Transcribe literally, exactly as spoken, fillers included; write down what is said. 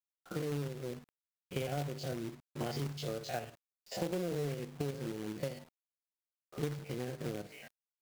그 대하도 참 맛있죠. 잘 소금을 구워서 먹는데 그것도 괜찮았던 것 같아요.